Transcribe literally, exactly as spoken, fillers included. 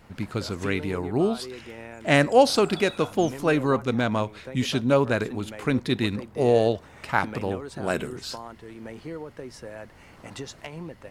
because of radio rules. And also, to get the full flavor of the memo, you should know that it was printed in all capital letters. You may hear what they said and just aim at them.